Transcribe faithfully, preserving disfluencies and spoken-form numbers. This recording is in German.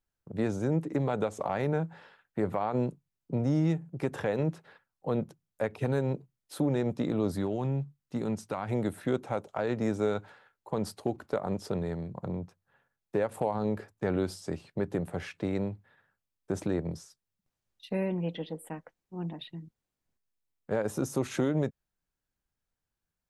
Wir sind immer das eine, wir waren nie getrennt und erkennen zunehmend die Illusion, die uns dahin geführt hat, all diese Konstrukte anzunehmen. Und der Vorhang, der löst sich mit dem Verstehen des Lebens. Schön, wie du das sagst. Wunderschön. Ja, es ist so schön, mit